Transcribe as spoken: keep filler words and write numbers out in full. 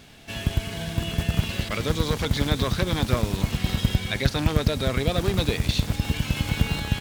Per a tots els afeccionats al heavy metal, aquesta novetat arribada avui mateix.